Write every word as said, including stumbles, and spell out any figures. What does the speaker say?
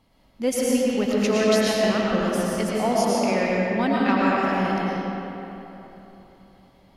This Week with George Stephanopoulos is also aired one hour ahead.